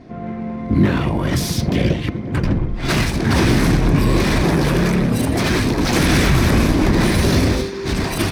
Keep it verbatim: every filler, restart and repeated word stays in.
No escape.